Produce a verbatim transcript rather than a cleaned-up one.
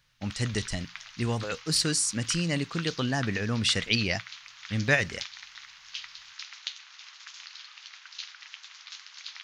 ممتدة لوضع أسس متينة لكل طلاب العلوم الشرعية من بعده.